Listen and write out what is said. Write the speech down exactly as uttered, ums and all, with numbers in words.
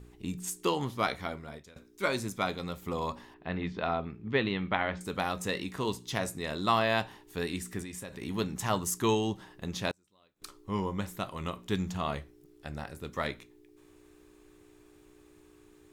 He storms back home later, throws his bag on the floor, and he's um, really embarrassed about it. He calls Chesney a liar for because he said that he wouldn't tell the school, and Ches is like, "Oh, I messed that one up, didn't I?" And that is the break.